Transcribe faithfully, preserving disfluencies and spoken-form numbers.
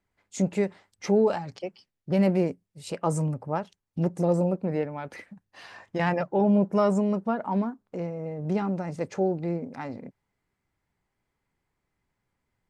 Çünkü çoğu erkek, gene bir şey azınlık var. Mutlu azınlık mı diyelim artık? Yani o mutlu azınlık var ama e, bir yandan işte çoğu bir yani